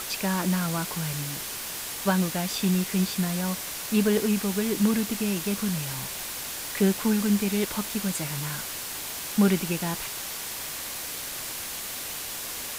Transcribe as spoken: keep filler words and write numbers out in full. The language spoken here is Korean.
지가 나와 고하니 왕후가 심히 근심하여 입을 의복을 모르드게에게 보내어 그 굵은 배를 벗기고자 하나 모르드게가